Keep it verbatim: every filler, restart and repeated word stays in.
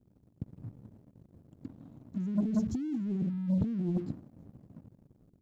Запусти девять.